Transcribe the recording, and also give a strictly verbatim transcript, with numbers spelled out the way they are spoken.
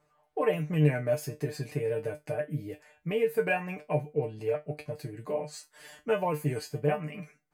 Och rent miljömässigt resulterar detta i mer förbränning av olja och naturgas. Men varför just förbränning?